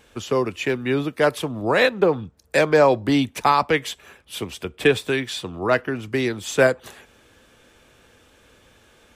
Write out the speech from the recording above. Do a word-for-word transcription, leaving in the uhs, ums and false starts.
Episode of Chin Music got some random M L B topics, some statistics, some records being set.